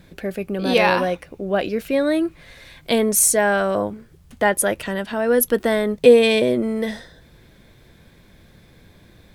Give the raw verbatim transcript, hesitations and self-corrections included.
perfect no matter yeah. like what you're feeling. And so that's like kind of how I was. But then in